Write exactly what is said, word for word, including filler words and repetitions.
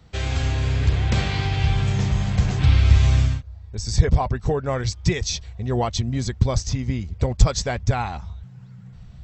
This is hip-hop recording artist Ditch, and you're watching Music Plus T V. Don't touch that dial.